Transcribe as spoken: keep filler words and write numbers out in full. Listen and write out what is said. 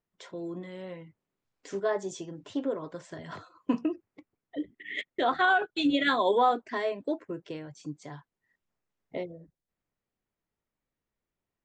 저 오늘 두 가지 지금 팁을 얻었어요. 저 하얼빈이랑 어바웃 타임 꼭 볼게요 진짜. 예.